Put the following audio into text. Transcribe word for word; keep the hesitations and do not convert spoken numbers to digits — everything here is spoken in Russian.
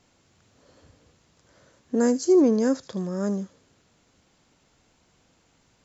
найди меня в тумане